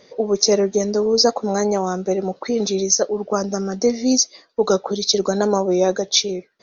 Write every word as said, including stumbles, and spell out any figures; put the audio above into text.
ubukerarugendo buza ku mwanya wa mbere mu kwinjiriza u Rwanda amadevize bugakurikirwa n'amabuye y'agaciro